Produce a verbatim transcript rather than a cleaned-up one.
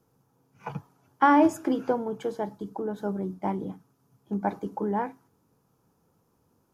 Ha escrito muchos artículos sobre Italia, en particular.